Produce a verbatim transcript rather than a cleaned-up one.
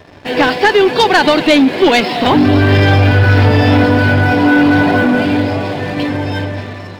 ¿Casa de un cobrador de impuestos?